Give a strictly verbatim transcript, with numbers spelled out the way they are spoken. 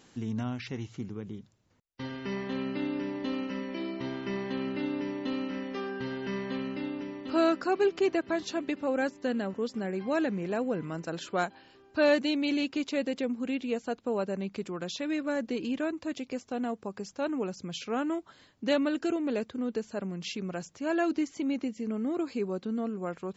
لینا شریفی لولي. په کابل کې د پنجشنبې په ورځ د نوروز نړیواله میله ولمانځل شوه. په دې میلې کې چې د جمهوریت ریاست په ودانۍ کې جوړه شوې وه، د ایران، تاجکستان او پاکستان ولسمشرانو، د ملګرو ملتونو د سرمنشي مرستیال او د سیمې د ځینو نورو هیوادونو لوړ